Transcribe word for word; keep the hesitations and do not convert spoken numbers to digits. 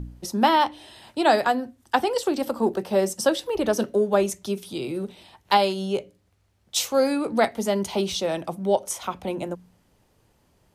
just met, you know, and I think it's really difficult because social media doesn't always give you a true representation of what's happening in the